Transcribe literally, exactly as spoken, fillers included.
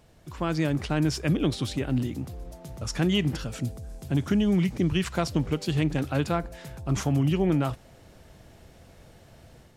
quasi ein kleines Ermittlungsdossier anlegen. Das kann jeden treffen. Eine Kündigung liegt im Briefkasten und plötzlich hängt dein Alltag an Formulierungen nach